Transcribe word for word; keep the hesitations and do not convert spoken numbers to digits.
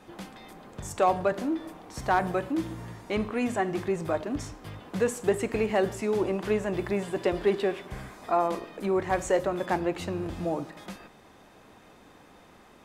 stop button, start button, increase and decrease buttons. This basically helps you increase and decrease the temperature uh, you would have set on the convection mode.